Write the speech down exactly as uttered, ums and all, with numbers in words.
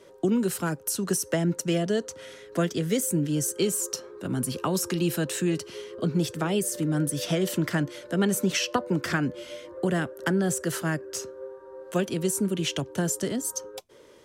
ungefragt zugespammt werdet? Wollt ihr wissen, wie es ist, wenn man sich ausgeliefert fühlt und nicht weiß, wie man sich helfen kann, wenn man es nicht stoppen kann? Oder anders gefragt, wollt ihr wissen, wo die Stopptaste ist?